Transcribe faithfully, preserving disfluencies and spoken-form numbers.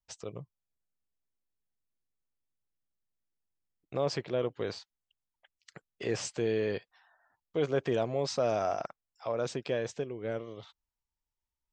Esto, ¿no? No, sí, claro, pues, este, pues le tiramos a, ahora sí que a este lugar